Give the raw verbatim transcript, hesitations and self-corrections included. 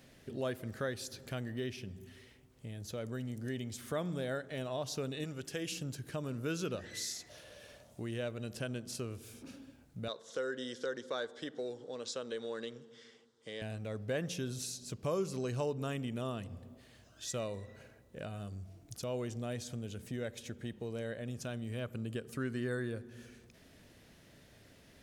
Life in Christ congregation. And so I bring you greetings from there and also an invitation to come and visit us. We have an attendance of about thirty, thirty-five people on a Sunday morning, and our benches supposedly hold ninety-nine. So um, it's always nice when there's a few extra people there anytime you happen to get through the area.